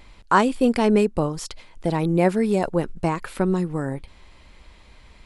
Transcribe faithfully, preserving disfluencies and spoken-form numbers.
I think I may boast that I never yet went back from my word.